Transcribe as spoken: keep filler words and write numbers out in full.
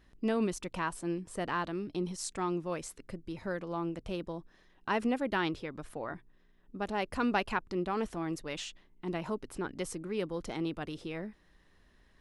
"No, Mister Casson," said Adam, in his strong voice that could be heard along the table. "I've never dined here before. But I come by Captain Donnithorne's wish, and I hope it's not disagreeable to anybody here."